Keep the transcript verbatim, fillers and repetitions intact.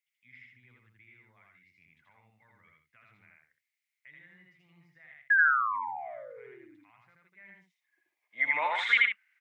you should be able to beat a lot of these teams, home or road, doesn't matter. And then the teams that you are kind of a toss-up against, you mostly